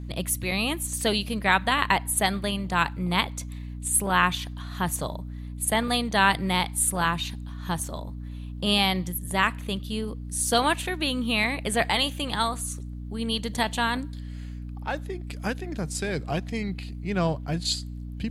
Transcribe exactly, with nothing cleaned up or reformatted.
experience. So you can grab that at sendlane.net slash hustle. Sendlane.net slash hustle. And Zach, thank you so much for being here. Is there anything else we need to touch on? I think I think that's it. I think, you know, I just